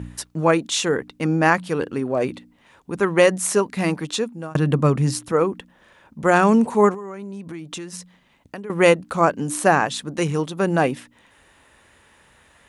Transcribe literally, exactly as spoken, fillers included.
white shirt, immaculately white, with a red silk handkerchief knotted about his throat, brown corduroy knee breeches, and a red cotton sash with the hilt of a knife